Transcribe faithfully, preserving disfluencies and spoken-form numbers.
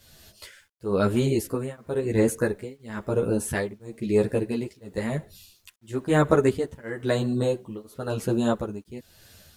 तो अभी इसको भी यहाँ पर इरेज करके यहाँ पर साइड में क्लियर करके लिख लेते हैं, जो कि यहाँ पर देखिए थर्ड लाइन में क्लोज फनल से भी यहाँ पर देखिए